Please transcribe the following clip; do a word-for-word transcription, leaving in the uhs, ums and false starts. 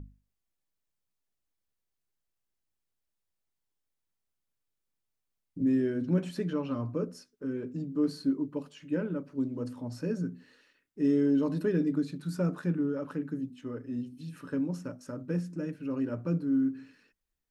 Mais euh, moi, tu sais que genre, j'ai un pote, euh, il bosse au Portugal, là, pour une boîte française. Et euh, genre, dis-toi, il a négocié tout ça après le, après le Covid, tu vois. Et il vit vraiment sa, sa best life. Genre, il a pas de.